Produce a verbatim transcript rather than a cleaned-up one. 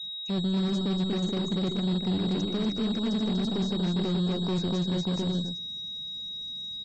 Algunas cosas pueden ser completamente libres. Todo el tiempo nos estamos cuestionando cosas, cosas, cosas.